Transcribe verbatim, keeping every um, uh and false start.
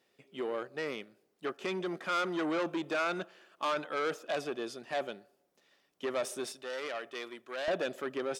your name. Your kingdom come, your will be done on earth as it is in heaven. Give us this day our daily bread, and forgive us